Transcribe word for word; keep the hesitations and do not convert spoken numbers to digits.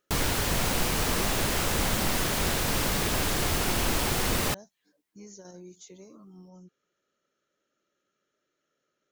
ntizabicire mu nzira